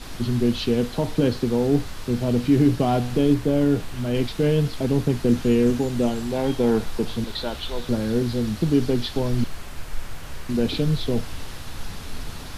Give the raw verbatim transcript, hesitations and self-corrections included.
is in good shape. Tough place to go. They've had a few bad days there, in my experience. I don't think they'll fear going down there. They're with some exceptional players and it'll be a big scoring condition, so